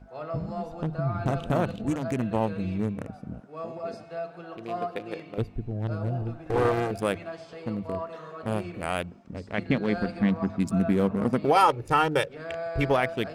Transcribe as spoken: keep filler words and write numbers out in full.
That's us. We don't get involved in your medicine. Most people want to know. Or it's like, oh God, like I can't wait for transfer season to be over. I was like, wow, the time that people actually